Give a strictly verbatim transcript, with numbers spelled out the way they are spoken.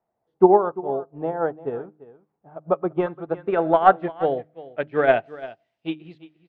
historical narrative, but begins with a theological address. He, he's